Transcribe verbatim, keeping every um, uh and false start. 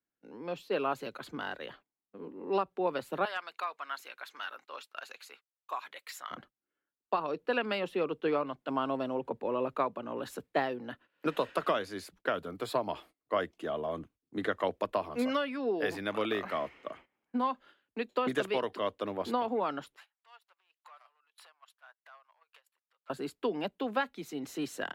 myös siellä asiakasmääriä. Lappu ovessa, rajaamme kaupan asiakasmäärän toistaiseksi kahdeksaan. Pahoittelemme, jos jouduttu jonottamaan oven ulkopuolella kaupan ollessa täynnä. No totta kai siis käytäntö sama kaikkialla on mikä kauppa tahansa. No juu. Ei sinne voi liikaa ottaa. No nyt toista Mites porukka on ottanut vastaan? No huonosti. Toista viikkoa on ollut nyt semmoista, että on oikeasti tota, siis tungettu väkisin sisään.